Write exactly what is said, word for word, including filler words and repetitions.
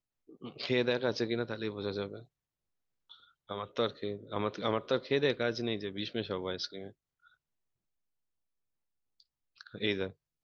খেয়ে দেখ আছে কিনা তাহলেই বোঝা যাবে। আমার তো আর খেয়ে আমার আমার তো আর খেয়ে দেয়ে কাজ নেই যে বিষ মেশাবো আইসক্রিমে। এই দেখ।